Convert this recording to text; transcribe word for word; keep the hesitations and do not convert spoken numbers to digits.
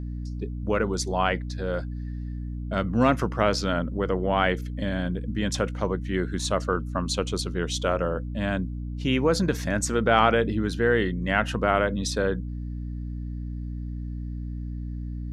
what it was like to uh, run for president with a wife and be in such public view who suffered from such a severe stutter. And he wasn't defensive about it. He was very natural about it. And he said,